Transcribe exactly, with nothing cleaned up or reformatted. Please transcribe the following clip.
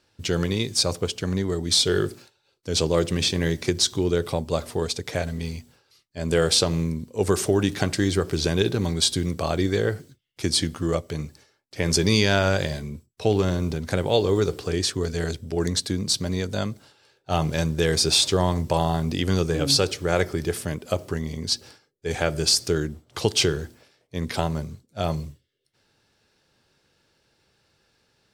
Germany, Southwest Germany, where we serve. There's a large missionary kids school there called Black Forest Academy. And there are some over forty countries represented among the student body there, kids who grew up in Tanzania and Poland and kind of all over the place who are there as boarding students, many of them. Um, and there's a strong bond, even though they have such radically different upbringings, they have this third culture in common. Um,